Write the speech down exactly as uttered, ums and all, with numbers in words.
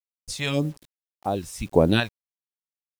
al psicoanálisis.